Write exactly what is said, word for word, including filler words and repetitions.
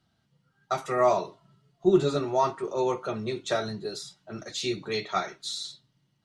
After all, who doesn't want to overcome new challenges and achieve great heights?